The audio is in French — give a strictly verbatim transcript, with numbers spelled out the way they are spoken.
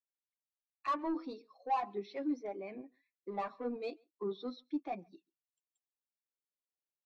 Amaury, roi de Jérusalem, la remet aux Hospitaliers.